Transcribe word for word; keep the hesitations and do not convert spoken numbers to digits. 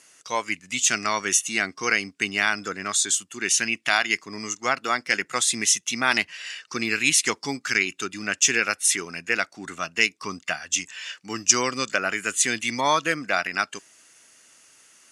covid diciannove stia ancora impegnando le nostre strutture sanitarie, con uno sguardo anche alle prossime settimane, con il rischio concreto di un'accelerazione della curva dei contagi. Buongiorno dalla redazione di Modem, da Renato